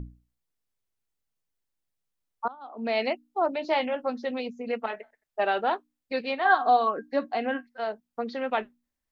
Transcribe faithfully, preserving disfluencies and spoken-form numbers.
हाँ, मैंने तो हमेशा एनुअल फंक्शन में इसीलिए पार्टिसिपेट करा था, क्योंकि ना अ, जब एनुअल फंक्शन में